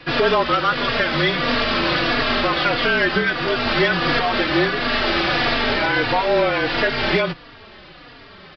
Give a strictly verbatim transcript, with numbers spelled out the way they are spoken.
C'est l'entraînement confirmé. On va chercher un deux à trois dixièmes plus tard de mille. Un bon euh, sept dixièmes.